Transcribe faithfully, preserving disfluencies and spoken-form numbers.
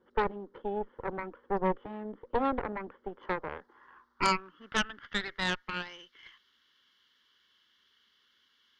spreading peace amongst religions and amongst each other. Um, he demonstrated that by